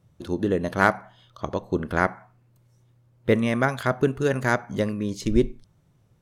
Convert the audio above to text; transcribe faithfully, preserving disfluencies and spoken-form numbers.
ยูทูบ ได้เลยนะครับขอบพระคุณครับเป็นไงบ้างครับเพื่อนๆครับยังมีชีวิต